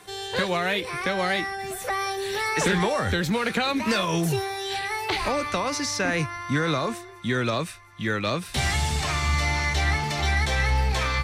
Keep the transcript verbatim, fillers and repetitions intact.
Don't worry. Don't worry. Is there more? There's more to come? No. All it does is say, your love, your love, your love.